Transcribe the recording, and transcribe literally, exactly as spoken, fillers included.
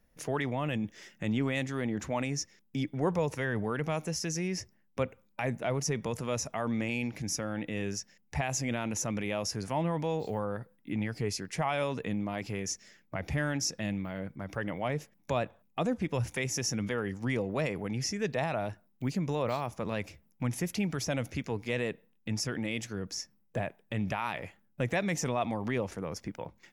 forty-one and, and you, Andrew, in your twenties, we're both very worried about this disease, but I, I would say both of us, our main concern is passing it on to somebody else who's vulnerable, or in your case, your child, in my case, my parents and my, my pregnant wife. But other people have faced this in a very real way. When you see the data, we can blow it off, but like when fifteen percent of people get it in certain age groups that and die, like that makes it a lot more real for those people.